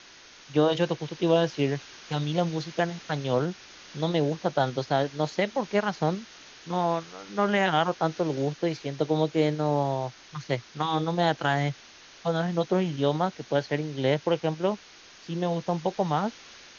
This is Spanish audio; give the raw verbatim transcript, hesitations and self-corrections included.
Yo de hecho te- justo te iba a decir que a mí la música en español no me gusta tanto, o sea, no sé por qué razón, no, no, no le agarro tanto el gusto y siento como que no, no sé, no, no me atrae. Cuando es en otro idioma, que puede ser inglés, por ejemplo, sí me gusta un poco más,